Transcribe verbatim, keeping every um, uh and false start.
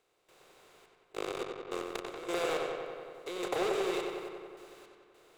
이, 이 고리